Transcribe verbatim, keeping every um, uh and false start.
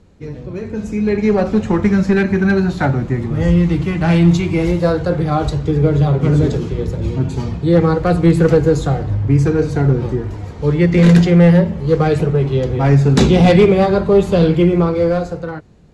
तो भैया कंसीलर की बात करो, छोटी कंसीलर कितने बजे स्टार्ट होती है? भैया ये देखिए ढाई इंची की है, ये ज्यादातर बिहार, छत्तीसगढ़, झारखंड में चलती है सर। अच्छा, ये हमारे पास बीस रुपए से स्टार्ट है। बीस रुपए से स्टार्ट होती है। और ये तीन इंची में है, ये बाईस रुपए की है। बाईस रुपए। ये हैवी में अगर कोई सेल की भी मांगेगा सत्रह